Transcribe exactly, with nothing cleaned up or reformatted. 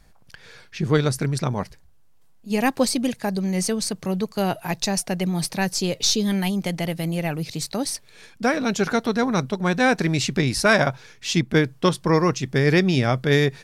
Și voi l-ați trimis la moarte. Era posibil ca Dumnezeu să producă această demonstrație și înainte de revenirea lui Hristos? Da, el a încercat totdeauna. Tocmai de-aia a trimis și pe Isaia și pe toți prorocii, pe Ieremia, pe